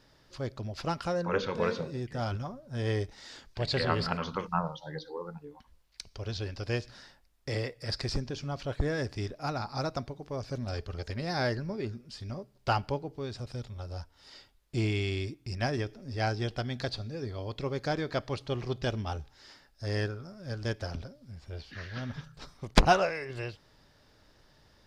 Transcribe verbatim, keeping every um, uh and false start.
Fue como Franja del Por eso, por Norte eso. y tal, ¿no? Eh, Es pues que eso, a, y es a nosotros nada, o sea que seguro que no llegó. por eso, y entonces eh, es que sientes una fragilidad de decir, ala, ahora tampoco puedo hacer nada, y porque tenía el móvil, si no, tampoco puedes hacer nada. Y, y nada, yo ya ayer también cachondeo, digo, otro becario que ha puesto el router mal, el, el de tal. Dices, pues bueno, claro, dices,